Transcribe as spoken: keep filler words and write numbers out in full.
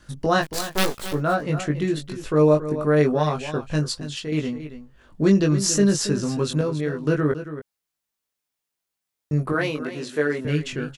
Black strokes were not introduced to throw up the gray wash or pencil shading. Wyndham's cynicism was no mere literary, ingrained in his very nature.